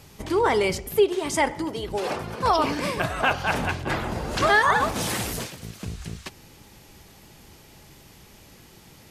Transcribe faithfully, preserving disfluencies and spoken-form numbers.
Tu ales, ziria sartu digu. Oh. Ah?